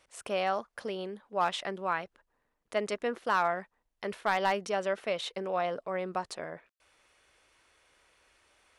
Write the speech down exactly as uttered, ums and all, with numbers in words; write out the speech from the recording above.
Scale, clean, wash and wipe. Then dip in flour and fry like the other fish in oil or in butter.